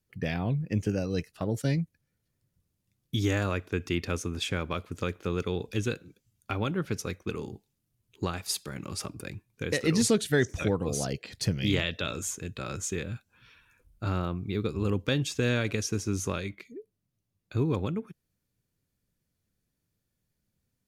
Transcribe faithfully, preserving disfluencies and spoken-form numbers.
down into that like puddle thing. Yeah, like the details of the shell bug with like the little, is it, I wonder if it's like little life sprint or something. Those it just looks very Portal-like to me. Yeah, it does. It does, yeah. Um, you've got the little bench there. I guess this is like, oh, I wonder what.